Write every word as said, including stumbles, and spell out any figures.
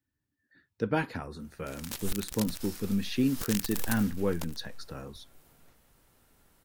The Backhausen firm was responsible for the machine-printed and woven textiles.